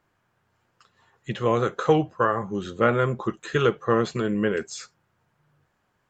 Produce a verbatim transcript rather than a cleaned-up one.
It was a cobra whose venom could kill a person in minutes.